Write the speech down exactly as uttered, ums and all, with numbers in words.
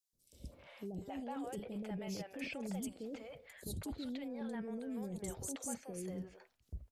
La parole est à Madame Chantal Guittet, pour soutenir l'amendement numéro trois cent seize.